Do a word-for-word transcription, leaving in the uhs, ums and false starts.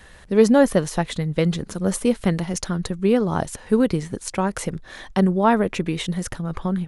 There is no satisfaction in vengeance unless the offender has time to realise who it is that strikes him and why retribution has come upon him.